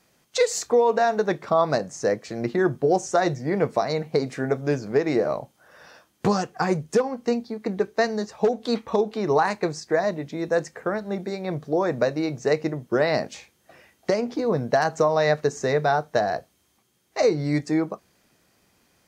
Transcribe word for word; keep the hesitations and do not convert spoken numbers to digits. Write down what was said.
Just scroll down to the comments section to hear both sides unify in hatred of this video. But I don't think you can defend this hokey pokey lack of strategy that's currently being employed by the executive branch. Thank you, and that's all I have to say about that. Hey YouTube.